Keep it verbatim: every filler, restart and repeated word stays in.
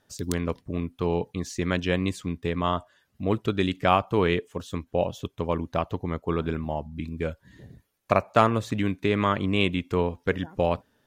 seguendo appunto insieme a Jenny su un tema molto delicato e forse un po' sottovalutato come quello del mobbing. Trattandosi di un tema inedito per il podcast,